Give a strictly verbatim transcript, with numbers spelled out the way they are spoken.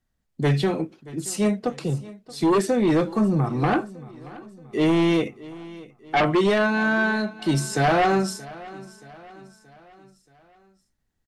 De hecho, siento que si hubiese vivido con mi mamá, eh, habría quizás